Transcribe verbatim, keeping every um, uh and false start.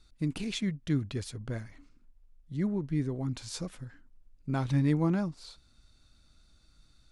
In case you do disobey, you will be the one to suffer, not anyone else.